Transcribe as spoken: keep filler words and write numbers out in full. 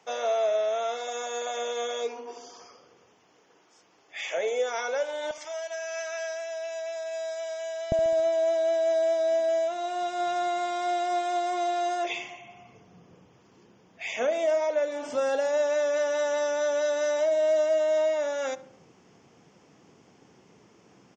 حي على الفلاح. حي على الفلاح.